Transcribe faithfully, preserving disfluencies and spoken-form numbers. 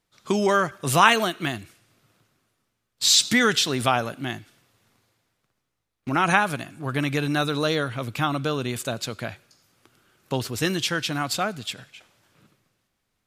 who were violent men, spiritually violent men. We're not having it. We're going to get another layer of accountability if that's okay, both within the church and outside the church.